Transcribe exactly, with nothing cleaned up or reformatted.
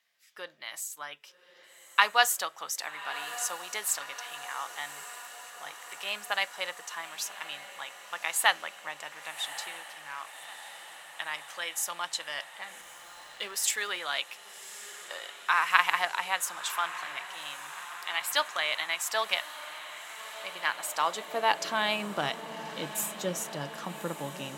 goodness. Like, I was still close to everybody, so we did still get to hang out, and like the games that I played at the time were so, I mean, like like I said, like Red Dead Redemption two came out, and I played so much of it, and it was truly like I, I, I had so much fun playing that game, and I still play it, and I still get maybe not nostalgic for that time, but it's just a comfortable game